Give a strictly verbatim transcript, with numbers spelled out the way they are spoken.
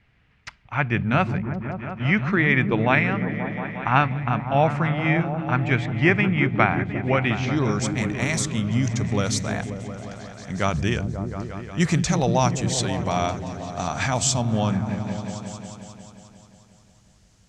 I did nothing. You created the lamb. I'm, I'm offering you, I'm just giving you back what is yours and asking you to bless that. And God did. You can tell a lot, you see, by uh, how someone